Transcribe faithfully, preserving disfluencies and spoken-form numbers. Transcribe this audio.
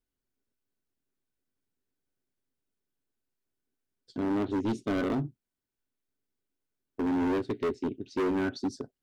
Es una narcisista, ¿verdad? Como me dice que sí, sí es narciso.